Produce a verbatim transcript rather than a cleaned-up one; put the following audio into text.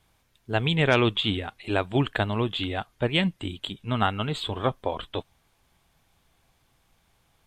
La mineralogia e la vulcanologia per gli antichi non hanno nessun rapporto.